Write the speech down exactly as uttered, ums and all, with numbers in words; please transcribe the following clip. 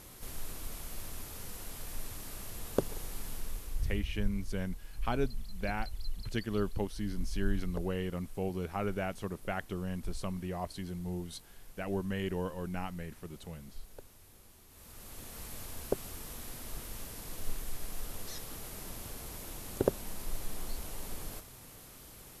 And how did that particular postseason series and the way it unfolded, how did that sort of factor into some of the offseason moves that were made or, or not made for the Twins?